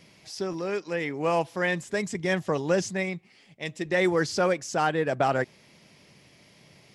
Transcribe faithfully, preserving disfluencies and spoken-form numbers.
Absolutely. Well, friends, thanks again for listening. And today we're so excited about our